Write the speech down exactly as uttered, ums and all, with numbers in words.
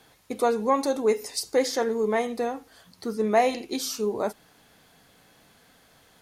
It was granted with special reminder to the mail issue of